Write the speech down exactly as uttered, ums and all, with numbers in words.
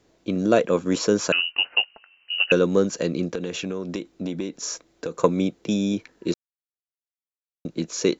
In light of recent scientific developments and international de- debates the committee is it said